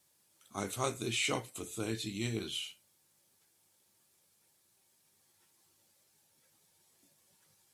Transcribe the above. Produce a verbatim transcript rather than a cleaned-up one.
I've had this shop for thirty years.